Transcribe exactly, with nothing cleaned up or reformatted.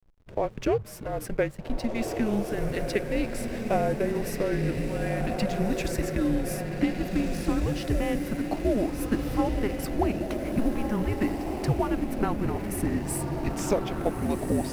private jobs, uh, some basic interview skills and, and techniques. Uh, they also learn digital literacy skills. There has been so much demand for the course that from next week it will be delivered to one of its Melbourne offices. It's such a popular course